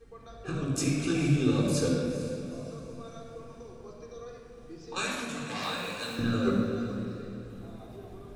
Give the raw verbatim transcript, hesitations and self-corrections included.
How deeply he loves her. I want to buy another